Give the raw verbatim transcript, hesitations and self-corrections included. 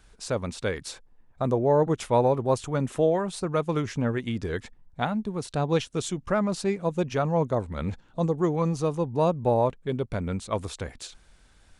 seven states, and the war which followed was to enforce the Revolutionary Edict and to establish the supremacy of the general government on the ruins of the blood-bought independence of the states.